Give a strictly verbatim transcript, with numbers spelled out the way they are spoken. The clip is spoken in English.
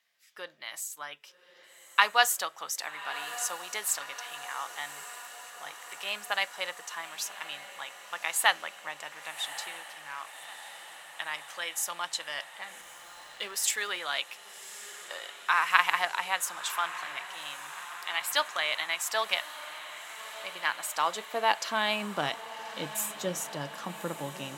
goodness. Like, I was still close to everybody, so we did still get to hang out, and like the games that I played at the time were so, I mean, like like I said, like Red Dead Redemption two came out, and I played so much of it, and it was truly like I, I, I had so much fun playing that game, and I still play it, and I still get maybe not nostalgic for that time, but it's just a comfortable game